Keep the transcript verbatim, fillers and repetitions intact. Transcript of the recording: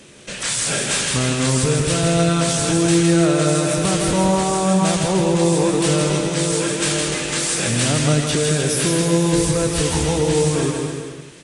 منو ببخش بوی از وفا نبردم، نمک سفرت خورد